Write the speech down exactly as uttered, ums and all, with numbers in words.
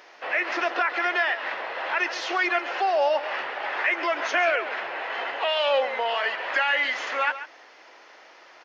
Into the back of the net. And it's Sweden four, England two. Oh my days,